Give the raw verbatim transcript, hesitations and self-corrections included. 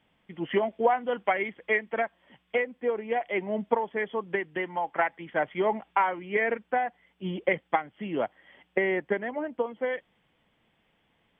Constitución cuando el país entra, en teoría, en un proceso de democratización abierta y expansiva. Eh, tenemos entonces